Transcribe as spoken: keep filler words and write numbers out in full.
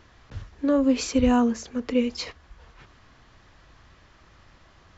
новые сериалы смотреть